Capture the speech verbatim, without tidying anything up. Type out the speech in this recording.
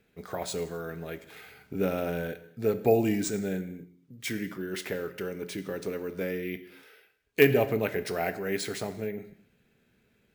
and crossover and like the the bullies and then Judy Greer's character and the two guards, whatever, they end up in like a drag race or something.